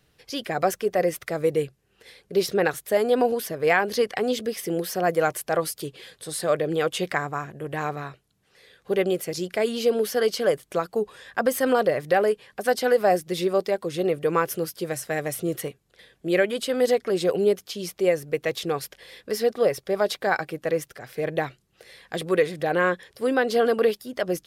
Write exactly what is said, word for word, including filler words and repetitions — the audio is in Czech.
říká baskytaristka Vidy. Když jsme na scéně, mohu se vyjádřit, aniž bych si musela dělat starosti, co se ode mě očekává, dodává. Hudebnice říkají, že museli čelit tlaku, aby se mladé vdali a začali vést život jako ženy v domácnosti ve své vesnici. Mí rodiče mi řekli, že umět číst je zbytečnost, vysvětluje zpěvačka a kytaristka Firda. Až budeš vdaná, tvůj manžel nebude chtít, abys